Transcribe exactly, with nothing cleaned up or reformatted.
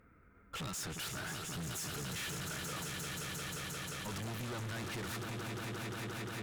Klasyczne nic wymyślonego. Odmówiłem najpierw